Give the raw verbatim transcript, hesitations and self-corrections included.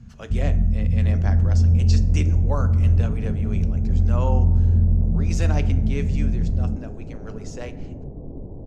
again in, in Impact Wrestling. It just didn't work in W W E. Like, there's no reason I can give you. There's nothing that we can really say.